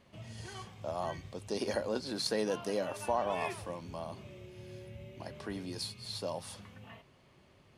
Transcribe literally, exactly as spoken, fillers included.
Um, but they are, let's just say that they are far off from uh, my previous self.